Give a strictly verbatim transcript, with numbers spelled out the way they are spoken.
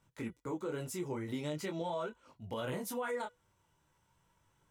Cryptocurrency होल्डिंगांचें मोल बरेंच वाडलां.